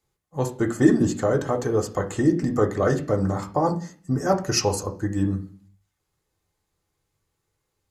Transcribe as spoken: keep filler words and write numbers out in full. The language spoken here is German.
Aus Bequemlichkeit hat er das Paket lieber gleich beim Nachbarn im Erdgeschoss abgegeben.